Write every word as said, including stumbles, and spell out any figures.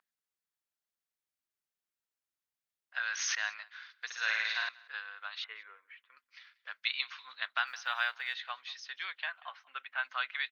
Evet, yani, mesela geçen, eee, ben şey görmüştüm. Ya, bir influen ya, ben mesela hayata geç kalmış hissediyorken aslında bir tane takip